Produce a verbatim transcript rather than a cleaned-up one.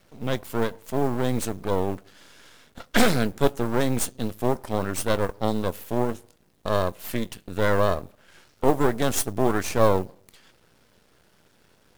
make for it four rings of gold, and put the rings in the four corners that are on the four uh, feet thereof. Over against the border shall